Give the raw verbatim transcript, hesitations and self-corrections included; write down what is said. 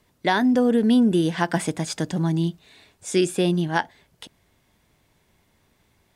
ランドール・ミンディ博士たちと共に彗星には